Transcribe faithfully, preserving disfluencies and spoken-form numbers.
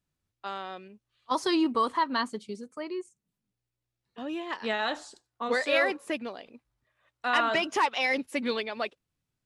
Um, also, you both have Massachusetts ladies? Oh, yeah. Yes. Also, we're Aaron signaling. Uh, I'm big time Aaron signaling. I'm like,